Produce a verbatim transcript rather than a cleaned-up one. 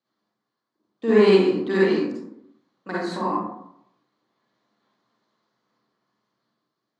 对对，没错。